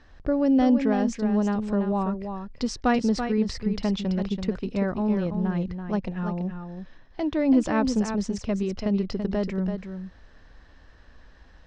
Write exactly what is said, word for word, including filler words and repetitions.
Berwin then dressed and went out for a walk, despite Miss Greaves' contention that he took the air only at night, like an owl. And during his absence, Missus Kebby attended to the bedroom.